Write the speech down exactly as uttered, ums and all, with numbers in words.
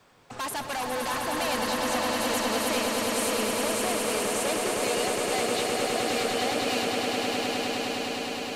Passar por algum lugar com medo de que isso aconteça com você? Sim, com certeza. Sempre tem, né? Porque a gente fica com medo, né, gente?